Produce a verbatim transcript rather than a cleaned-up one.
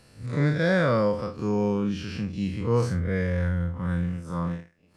Come te ho fatto il liceo scientifico, sempre qua nelle zone